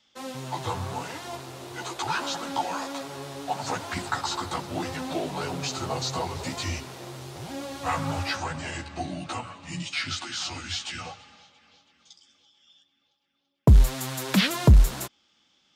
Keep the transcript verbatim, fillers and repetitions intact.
Куда домой? Этот ужасный город. Он вопит, как скотобойня, полная умственно отсталых детей. А ночь воняет блудом и нечистой совестью.